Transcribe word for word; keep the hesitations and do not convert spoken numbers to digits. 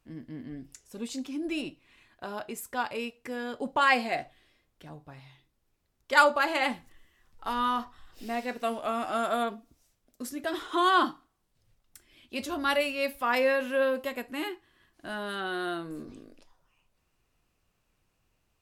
Solution की Hindi, uh, इसका एक उपाय है. क्या उपाय है? क्या उपाय है? uh, मैं क्या बताऊँ? uh, uh, uh, उसने कहा हाँ, ये जो हमारे ये फायर uh, क्या कहते हैं, uh,